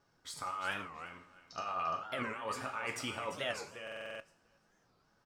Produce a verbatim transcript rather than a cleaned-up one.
time, uh, and then I was I T help desk.